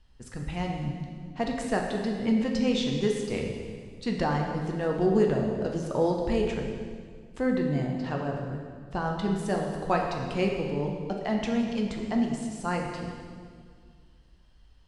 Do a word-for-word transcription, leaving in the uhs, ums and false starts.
His companion had accepted an invitation this day to dine with the noble widow of his old patron. Ferdinand, however, found himself quite incapable of entering into any society.